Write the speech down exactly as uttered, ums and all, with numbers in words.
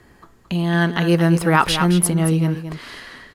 And I gave him three options. You know, you can